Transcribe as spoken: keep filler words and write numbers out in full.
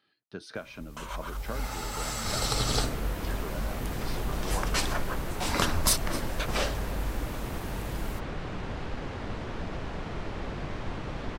discussion of the public charge rule.